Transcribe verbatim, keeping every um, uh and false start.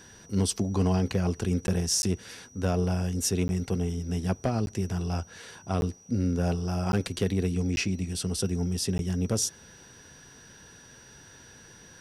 Non sfuggono anche altri interessi, dall'inserimento nei, negli appalti, dalla, al, dalla anche chiarire gli omicidi che sono stati commessi negli anni passati.